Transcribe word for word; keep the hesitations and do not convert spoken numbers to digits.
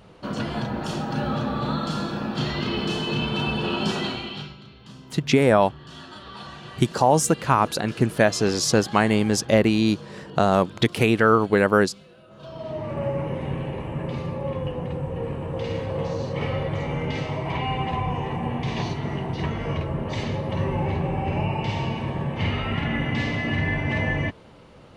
To jail. He calls the cops and confesses. Says, "My name is Eddie uh, Decatur," whatever his.